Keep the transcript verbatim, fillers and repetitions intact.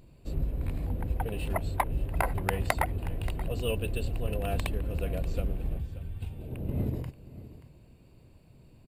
finishers the race. I was a little bit disappointed last year because I got seventh.